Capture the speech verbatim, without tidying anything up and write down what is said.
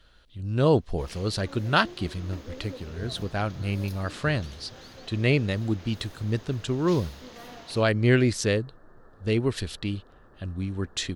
You know, Porthos, I could not give him the particulars without naming our friends. To name them would be to commit them to ruin. So I merely said they were fifty and we were two.